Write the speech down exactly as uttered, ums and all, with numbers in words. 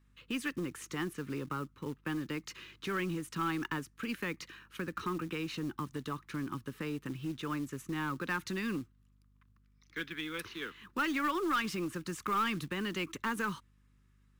He's written extensively about Pope Benedict during his time as prefect for the Congregation of the Doctrine of the Faith, and he joins us now. Good afternoon. Good to be with you. Well, your own writings have described Benedict as a